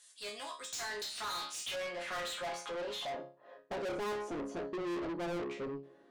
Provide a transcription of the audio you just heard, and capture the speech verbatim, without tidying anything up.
He had not returned to France during the First Restoration, but his absence had been involuntary,